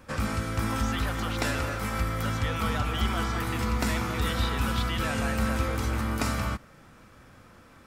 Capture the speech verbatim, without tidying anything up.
Um sicherzustellen, dass wir nur ja niemals mit diesem fremden Ich in der Stille allein sein müssen.